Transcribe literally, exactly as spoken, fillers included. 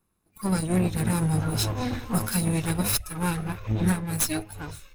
ko bayurira ari amabuye, bakayurira bafite abana nta mazi yo kunywa.